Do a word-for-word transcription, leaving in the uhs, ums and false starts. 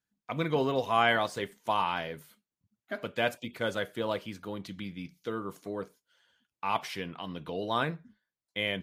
I'm going to go a little higher. I'll say five, okay. But that's because I feel like he's going to be the third or fourth option on the goal line. And